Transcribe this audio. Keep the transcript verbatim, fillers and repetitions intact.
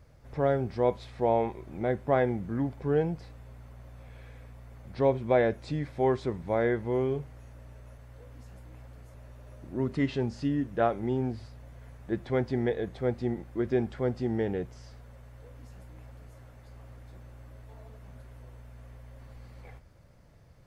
Prime drops from MacPrime Blueprint. Drops by a T four survival. Rotation C, that means the twenty minute twenty within twenty minutes.